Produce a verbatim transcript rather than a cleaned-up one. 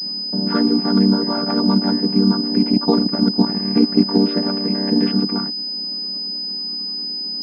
Find new family mobile at a one pound fifty a month. B T calling plan required. eight P call setup fee. Conditions apply.